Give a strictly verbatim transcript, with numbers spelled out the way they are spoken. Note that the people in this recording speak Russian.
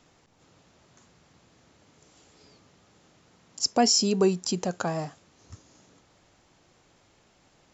спасибо идти такая